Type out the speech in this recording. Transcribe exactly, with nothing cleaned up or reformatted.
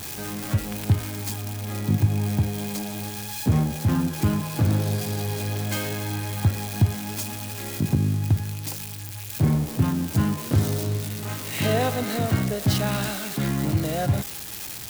Heaven help the child who never